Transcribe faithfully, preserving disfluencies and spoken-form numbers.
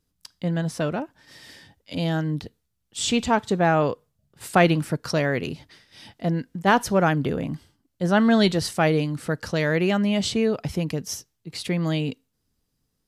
in Minnesota. And she talked about fighting for clarity. And that's what I'm doing, is I'm really just fighting for clarity on the issue. I think it's extremely